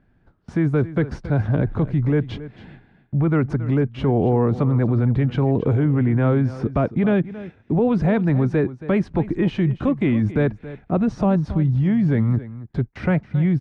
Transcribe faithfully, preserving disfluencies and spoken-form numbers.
sees they've fixed a cookie glitch. Whether it's a glitch or, or something that was intentional, who really knows? But, you know, what was happening was that Facebook issued cookies that other sites were using to track users.